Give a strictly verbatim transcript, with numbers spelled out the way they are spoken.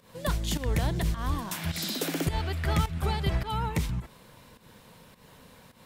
Not short on ash. Debit card, credit card.